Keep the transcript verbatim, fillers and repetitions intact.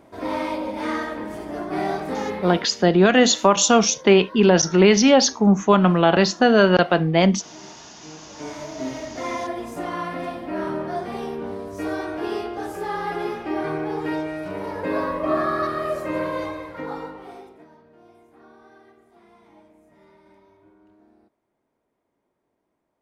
L'exterior és força auster i l'església es confon amb la resta de dependències.